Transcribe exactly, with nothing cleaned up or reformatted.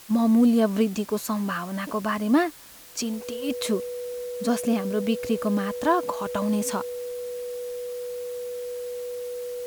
म मूल्य वृद्धिको सम्भावनाको बारेमा चिन्तित छु जसले हाम्रो बिक्रीको मात्रा घटाउनेछ।